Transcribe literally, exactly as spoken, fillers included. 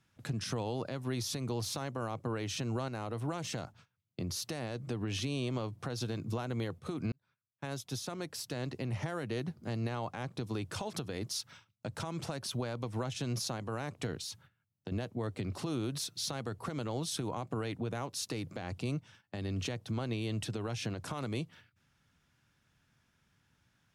control every single cyber operation run out of Russia. Instead, the regime of President Vladimir Putin has to some extent inherited and now actively cultivates a complex web of Russian cyber actors. The network includes cyber criminals who operate without state backing and inject money into the Russian economy,